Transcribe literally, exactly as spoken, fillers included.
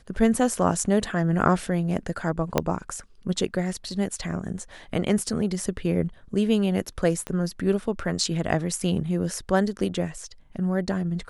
The princess lost no time in offering it the carbuncle box, which it grasped in its talons, and instantly disappeared, leaving in its place the most beautiful prince she had ever seen, who was splendidly dressed and wore a diamond